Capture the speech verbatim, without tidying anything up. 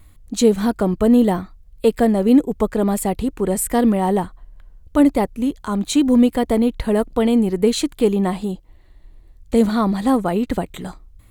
जेव्हा कंपनीला एका नवीन उपक्रमासाठी पुरस्कार मिळाला पण त्यातली आमची भूमिका त्यांनी ठळकपणे निर्देशित केली नाही, तेव्हा आम्हाला वाईट वाटलं.